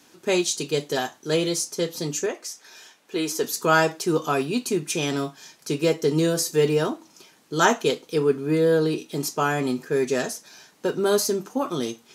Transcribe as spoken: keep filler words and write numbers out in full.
page to get the latest tips and tricks. Please subscribe to our YouTube channel to get the newest video. Like it, it would really inspire and encourage us. But most importantly,